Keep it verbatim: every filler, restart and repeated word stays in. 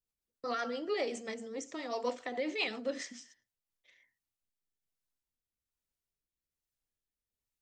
Lá no inglês, mas no espanhol eu vou ficar devendo.